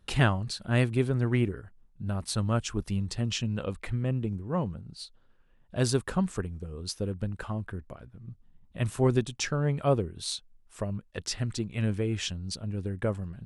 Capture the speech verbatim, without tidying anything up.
Count I have given the reader, not so much with the intention of commending the Romans, as of comforting those that have been conquered by them, and for the deterring others from attempting innovations under their government.